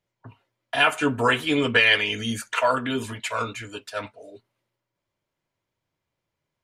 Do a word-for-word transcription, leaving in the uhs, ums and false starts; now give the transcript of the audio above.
After breaking the Bani, these Kargas return to the temple.